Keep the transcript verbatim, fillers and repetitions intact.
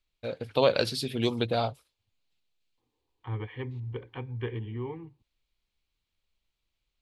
الطبق الأساسي في اليوم بتاعك. انا بحب ابدا اليوم